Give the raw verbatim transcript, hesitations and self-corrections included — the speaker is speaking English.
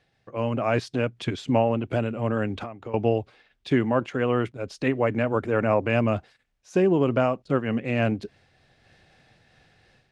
owned I S N P to small independent owner and Tom Coble to Mark Traylor, that statewide network there in Alabama. Say a little bit about Servium and